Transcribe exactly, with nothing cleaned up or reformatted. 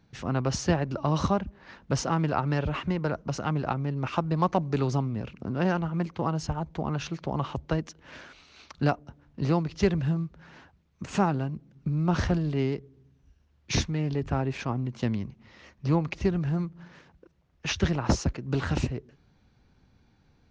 فأنا بس ساعد الآخر، بس أعمل أعمال رحمة، بس أعمل أعمال محبة، ما طبل وزمر إنه إيه أنا عملته وأنا ساعدته وأنا شلته وأنا حطيت. لا، اليوم كتير مهم فعلا ما خلي شمالي تعرف شو عملت يميني. اليوم كتير مهم اشتغل على السكت بالخفاء.